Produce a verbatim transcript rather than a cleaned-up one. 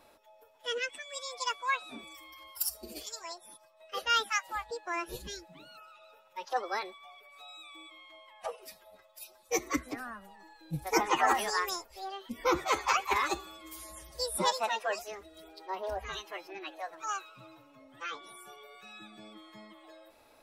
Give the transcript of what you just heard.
Then how come we didn't get a fourth? Anyways, I thought I saw four people, that's the thing. I killed one. No. That's coming towards you, huh? Huh? He's he heading towards, towards you. No, he was heading towards you and I killed him. Oh, nice.